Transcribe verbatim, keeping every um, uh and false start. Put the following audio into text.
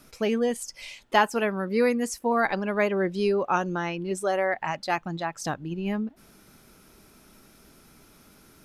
playlist. That's what I'm reviewing this for. I'm going to write a review on my newsletter at jacqueline jacks dot medium.